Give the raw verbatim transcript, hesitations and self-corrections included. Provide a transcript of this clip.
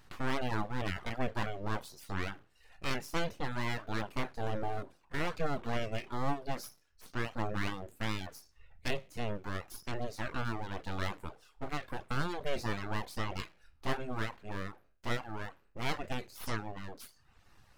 perennial winner. Everybody loves this one. And Saint Laurent and Captain Amour, arguably the oldest sparkling wine in France. eighteen books, and these are all really delightful. We're going to put all of these on our website at w f u dot org. Navigate to several months.